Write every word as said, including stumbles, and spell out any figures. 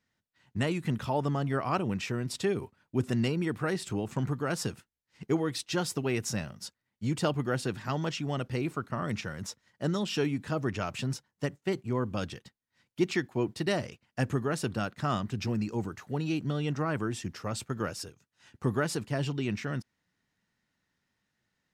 Now you can call them on your auto insurance too with the Name Your Price tool from Progressive. It works just the way it sounds. You tell Progressive how much you want to pay for car insurance, and they'll show you coverage options that fit your budget. Get your quote today at Progressive dot com to join the over twenty-eight million drivers who trust Progressive. Progressive Casualty Insurance.